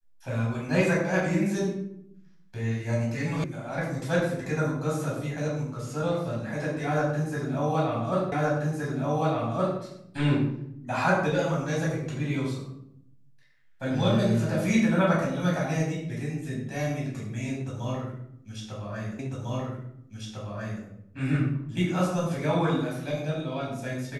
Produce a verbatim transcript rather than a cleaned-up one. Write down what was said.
ف والنيزك بقى بينزل ب... يعني كأنه عارف متفتفت كده، متكسر فيه حتت متكسرة، فالحتت دي قاعدة بتنزل الأول على الأرض، قاعدة بتنزل الأول على الأرض امم. لحد بقى ما النيزك الكبير يوصل. فالمهم امم. الفتافيت اللي أنا بكلمك عليها دي بتنزل تعمل كمية دمار مش طبيعية، دمار مش طبيعية. امم. ليك أصلا في جو الأفلام ده اللي هو الساينس